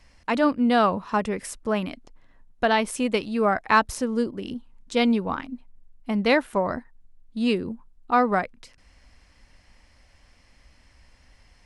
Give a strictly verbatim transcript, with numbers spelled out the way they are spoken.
I don't know how to explain it, but I see that you are absolutely genuine, and therefore, you are right.